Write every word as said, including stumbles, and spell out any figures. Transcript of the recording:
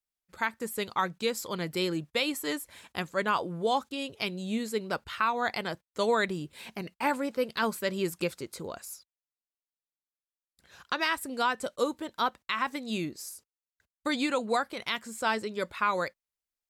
practicing our gifts on a daily basis, and for not walking and using the power and authority and everything else that he has gifted to us. I'm asking God to open up avenues for you to work and exercise in your power